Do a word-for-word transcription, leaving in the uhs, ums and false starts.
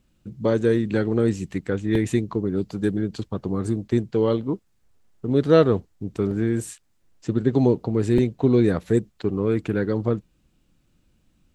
vaya y le haga una visitica así de cinco minutos, diez minutos para tomarse un tinto o algo, es muy raro. Entonces, se pierde como, como ese vínculo de afecto, ¿no? De que le hagan falta